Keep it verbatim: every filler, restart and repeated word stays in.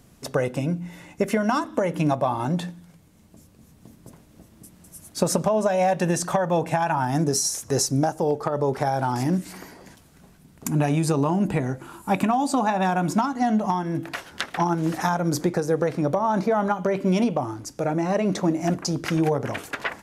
it's breaking. If you're not breaking a bond, so suppose I add to this carbocation, this, this methyl carbocation, and I use a lone pair, I can also have atoms not end on, on atoms because they're breaking a bond. Here I'm not breaking any bonds, but I'm adding to an empty p orbital.